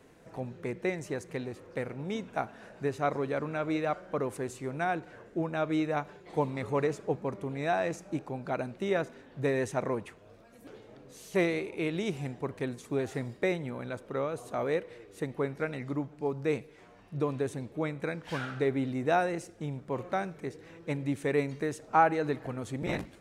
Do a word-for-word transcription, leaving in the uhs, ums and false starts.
competencias que les permita desarrollar una vida profesional, una vida con mejores oportunidades y con garantías de desarrollo. Se eligen porque el, su desempeño en las pruebas saber se encuentra en el grupo D, donde se encuentran con debilidades importantes en diferentes áreas del conocimiento.